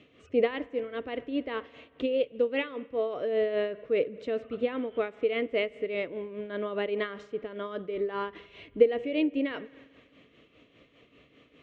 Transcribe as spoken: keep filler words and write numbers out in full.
sfidarsi in una partita che dovrà un po', eh, que- ci auspichiamo qua a Firenze, essere una nuova rinascita, no? della, della Fiorentina.